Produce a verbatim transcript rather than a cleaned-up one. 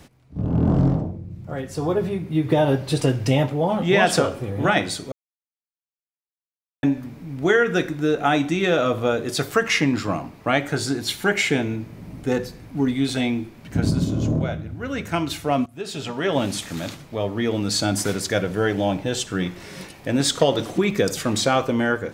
All right, so what if you, you've got a, just a damp wash yeah, so, here? Yeah, right. So, and where the, the idea of a, it's a friction drum, right? Because it's friction that we're using because this is wet. It really comes from, this is a real instrument, well, real in the sense that it's got a very long history, and this is called a cuica. It's from South America.